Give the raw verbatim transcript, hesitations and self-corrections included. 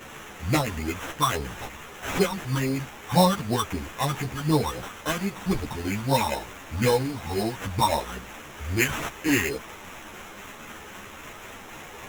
ninetieth Silence. Self-made, hard-working entrepreneur, unequivocally raw, no holds barred. This is